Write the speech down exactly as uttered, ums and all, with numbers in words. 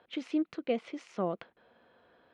She seemed to guess his thought.